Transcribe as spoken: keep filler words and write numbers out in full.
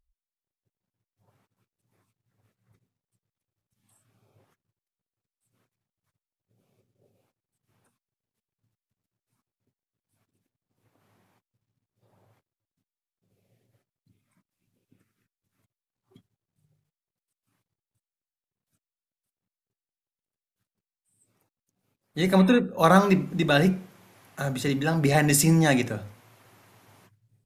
Jadi kamu tuh orang di, di balik, eh, bisa dibilang behind the scene-nya gitu.